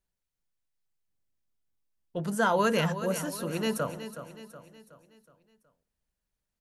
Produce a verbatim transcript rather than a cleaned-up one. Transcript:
我不知道，我有点，我是属于那种